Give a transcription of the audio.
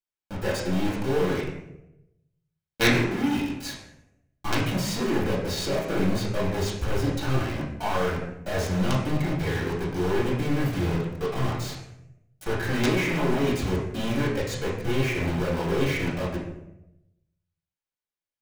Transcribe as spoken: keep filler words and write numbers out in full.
Destiny of Glory. And it reads, I consider that the sufferings of this present time are as nothing compared with the glory to be revealed to us. For creation awaits with eager expectation and revelation of the